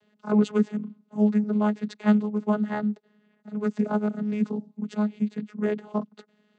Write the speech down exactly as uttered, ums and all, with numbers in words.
I was with him, holding the lighted candle with one hand, and with the other a needle which I heated red hot.